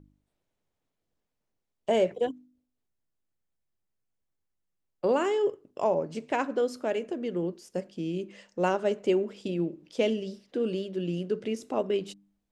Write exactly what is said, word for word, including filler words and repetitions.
É, pra- lá eu, ó, de carro dá uns quarenta minutos daqui. Lá vai ter um rio que é lindo, lindo, lindo, principalmente.